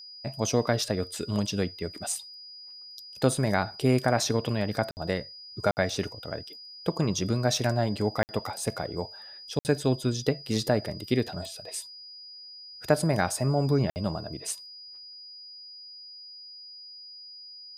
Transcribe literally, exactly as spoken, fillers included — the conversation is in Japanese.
ご紹介したよっつ、もう一度言っておきます。ひとつめが経営から仕事のやり方まで伺い知ることができる。特に自分が知らない業界とか世界を小説を通じて疑似体験できる楽しさです。ふたつめが専門分野への学びです。